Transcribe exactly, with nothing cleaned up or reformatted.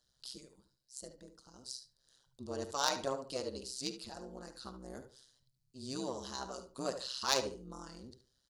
"Q," said Big Klaus. "But if I don't get any sea cattle when I come there, you will have a good hiding, mind."